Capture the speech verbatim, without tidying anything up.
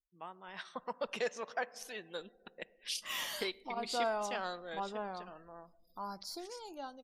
많아요. 계속 할 수 있는데. 베이킹 쉽지 맞아요. 않아요. 쉽지 맞아요. 않아. 아, 취미 얘기하니까